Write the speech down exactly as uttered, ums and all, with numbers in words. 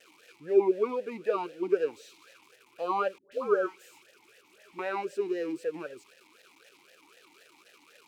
Your will be done. Look at this. On earth, as it is in heaven.